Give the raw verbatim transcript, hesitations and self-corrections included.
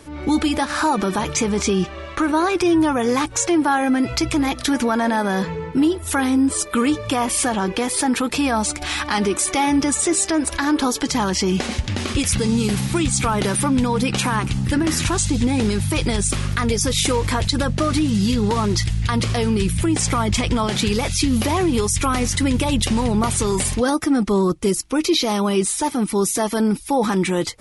will be the hub of activity, providing a relaxed environment to connect with one another, meet friends, greet guests at our Guest Central kiosk, and extend assistance and hospitality. It's the new Freestrider from Nordic Track, the most trusted name in fitness, and it's a shortcut to the body you want. And only Freestride technology lets you vary your strides to engage more muscles. Welcome aboard this British Airways seven forty-seven four hundred.